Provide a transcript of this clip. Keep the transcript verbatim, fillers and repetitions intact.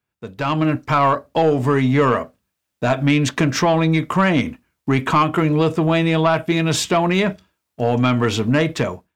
the dominant power over Europe. That means controlling Ukraine, reconquering Lithuania, Latvia, and Estonia, all members of NATO,